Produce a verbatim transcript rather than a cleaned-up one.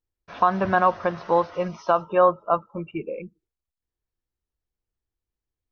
fundamental principles in subfields of computing.